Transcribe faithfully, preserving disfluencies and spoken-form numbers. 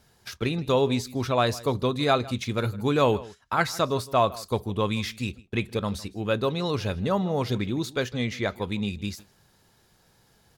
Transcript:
Šprintov vyskúšal aj skok do diaľky či vrch guľov, až sa dostal k skoku do výšky, pri ktorom si uvedomil, že v ňom môže byť úspešnejší ako v iných disciplínach.